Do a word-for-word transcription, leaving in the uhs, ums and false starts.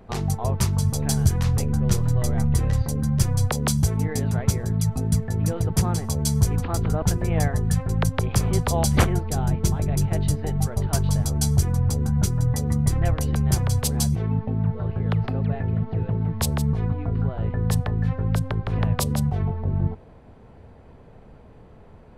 Um, I'll kind of make it go a little slower after this. Here it is right here. He goes to punt it. He punts it up in the air. It hits off his guy. My guy catches it for a touchdown. Never seen that before, have you? Well, here, let's go back into it. You play. Okay.